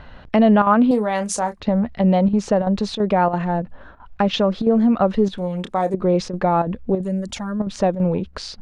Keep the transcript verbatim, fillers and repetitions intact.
And anon he ransacked him, and then he said unto Sir Galahad, I shall heal him of his wound by the grace of God within the term of seven weeks.